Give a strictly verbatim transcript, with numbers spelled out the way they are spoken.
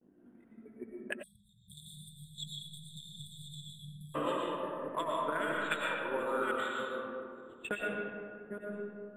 Oh, that was